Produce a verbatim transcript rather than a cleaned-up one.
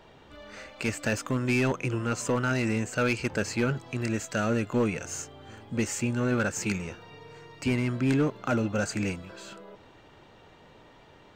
que está escondido en una zona de densa vegetación en el estado de Goiás, vecino de Brasilia. Tiene en vilo a los brasileños.